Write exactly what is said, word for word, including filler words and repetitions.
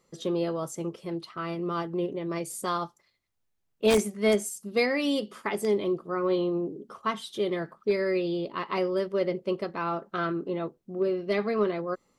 Jamia Wilson, Kim Ty, and Maud Newton, and myself, is this very present and growing question or query I, I live with and think about, um, you know, with everyone I work